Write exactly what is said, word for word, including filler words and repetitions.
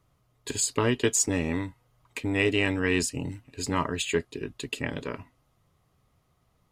Despite its name, Canadian raising is not restricted to Canada.